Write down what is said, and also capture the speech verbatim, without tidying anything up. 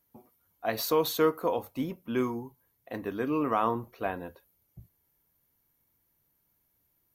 I saw circle of deep blue and a little round planet.